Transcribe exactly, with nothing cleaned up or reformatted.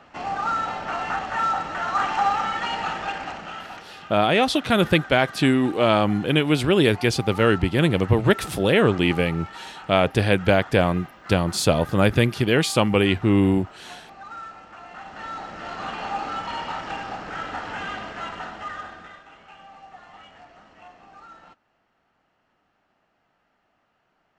Uh, I also kind of think back to, um, and it was really, I guess, at the very beginning of it, but Ric Flair leaving uh, to head back down down south, and I think there's somebody who.